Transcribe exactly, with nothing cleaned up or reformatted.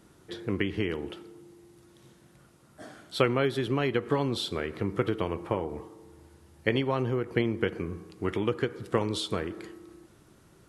and be healed. So Moses made a bronze snake and put it on a pole. Anyone who had been bitten would look at the bronze snake